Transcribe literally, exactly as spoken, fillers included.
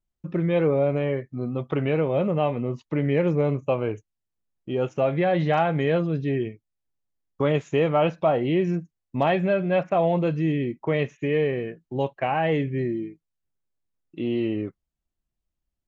No primeiro ano, hein? No, no primeiro ano, não, mas nos primeiros anos, talvez. Ia só viajar mesmo, de conhecer vários países, mas ne- nessa onda de conhecer locais e, e